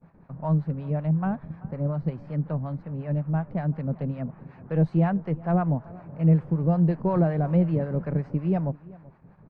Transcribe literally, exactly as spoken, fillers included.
once millones más, tenemos seiscientos once millones más que antes no teníamos. Pero si antes estábamos en el furgón de cola de la media de lo que recibíamos